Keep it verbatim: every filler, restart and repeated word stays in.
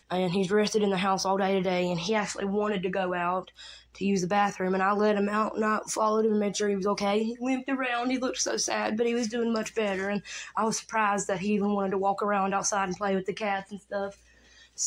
and he's rested in the house all day today, and he actually wanted to go out to use the bathroom, and I let him out, and I followed him and made sure he was okay. He limped around. He looked so sad, but he was doing much better, and I was surprised that he even wanted to walk around outside and play with the cats and stuff.